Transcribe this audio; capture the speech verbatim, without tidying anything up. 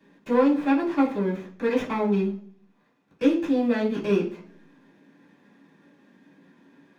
Joined seventh Hussars, British Army, eighteen ninety-eight.